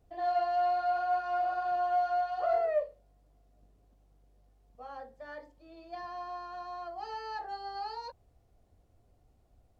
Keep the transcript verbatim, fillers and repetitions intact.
Пацарські